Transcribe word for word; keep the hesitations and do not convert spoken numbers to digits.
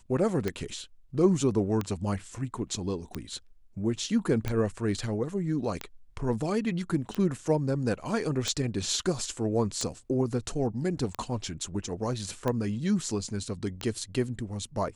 Whatever the case, those are the words of my frequent soliloquies, which you can paraphrase however you like, provided you conclude from them that I understand disgust for oneself or the torment of conscience which arises from the uselessness of the gifts given to us by